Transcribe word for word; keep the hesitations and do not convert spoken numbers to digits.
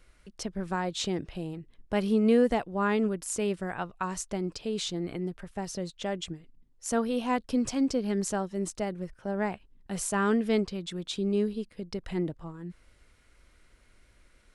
to provide champagne, but he knew that wine would savor of ostentation in the professor's judgment, so he had contented himself instead with claret, a sound vintage which he knew he could depend upon.